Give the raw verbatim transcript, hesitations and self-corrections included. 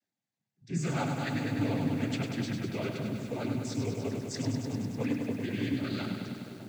Diese haben eine enorme wirtschaftliche Bedeutung, vor allem zur Produktion von Polypropylen erlangt.